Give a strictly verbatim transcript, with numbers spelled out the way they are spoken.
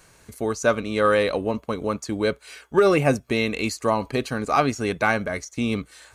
four point seven E R A, a one point one two whip, really has been a strong pitcher, and it's obviously a Diamondbacks team